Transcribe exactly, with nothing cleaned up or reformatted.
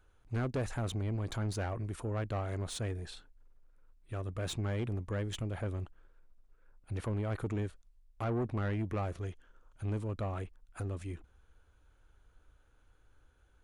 Now death has me and my time's out, and before I die I must say this. You are the best maid and the bravest under heaven, and if only I could live, I would marry you blithely, and live or die, I love you.